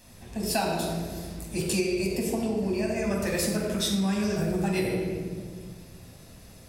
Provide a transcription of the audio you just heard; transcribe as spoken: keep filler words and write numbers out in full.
Pensamos es que este fondo de comunidad debe mantenerse para el próximo año de la misma manera.